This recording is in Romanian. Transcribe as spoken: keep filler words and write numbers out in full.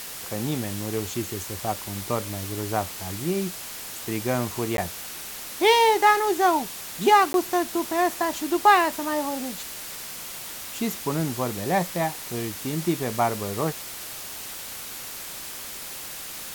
că nimeni nu reușise să facă un tort mai grozav ca ei, strigă înfuriat. E, dar nu zău, ia gustă tu pe ăsta și după aia să mai vorbești. Și spunând vorbele astea, îl ținti pe Barbă Roșie